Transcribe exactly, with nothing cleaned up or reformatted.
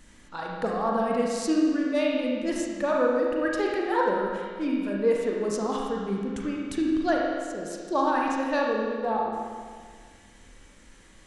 I God I'd as soon remain in this government or take another, even if it was offered me between two plates, as fly to heaven without